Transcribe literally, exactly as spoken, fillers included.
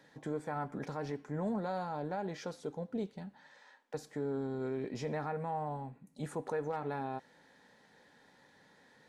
Tu veux faire un trajet plus long, là, là les choses se compliquent. Hein, parce que généralement, il faut prévoir la...